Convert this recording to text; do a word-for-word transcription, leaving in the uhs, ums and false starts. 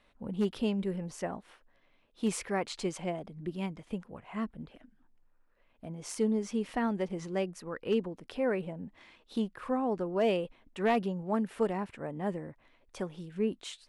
When he came to himself, he scratched his head and began to think what happened him. And as soon as he found that his legs were able to carry him, he crawled away, dragging one foot after another, till he reached